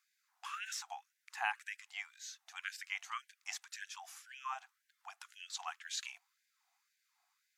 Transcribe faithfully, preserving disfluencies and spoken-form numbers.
possible tack they could use to investigate Trump is potential fraud with the false elector scheme.